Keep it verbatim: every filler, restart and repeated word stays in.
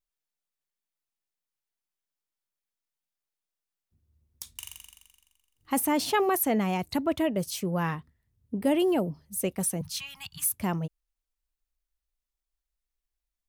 Hasashen masana ya tabbatar da cewa garin yau zai kasance na iska mai